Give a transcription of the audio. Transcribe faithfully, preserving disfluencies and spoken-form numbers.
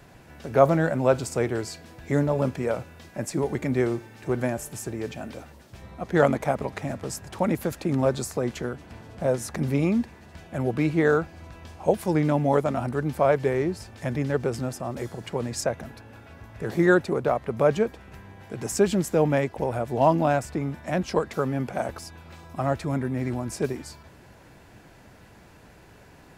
The governor and legislators here in Olympia and see what we can do to advance the city agenda. Up here on the Capitol campus, the twenty fifteen legislature has convened and will be here hopefully no more than one hundred five days, ending their business on April twenty-second. They're here to adopt a budget. The decisions they'll make will have long-lasting and short-term impacts on our two hundred eighty-one cities.